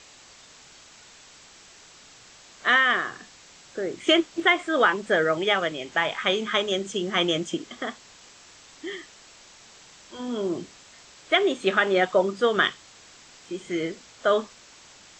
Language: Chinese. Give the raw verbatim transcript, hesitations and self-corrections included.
啊，对，现在是王者荣耀的年代，还还年轻，还年轻。嗯，这样你喜欢你的工作吗？其实都